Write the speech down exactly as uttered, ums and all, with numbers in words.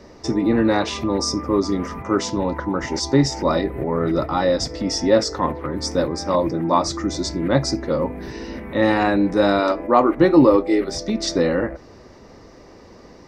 to the International Symposium for Personal and Commercial Spaceflight, or the I S P C S conference that was held in Las Cruces, New Mexico. And uh, Robert Bigelow gave a speech there.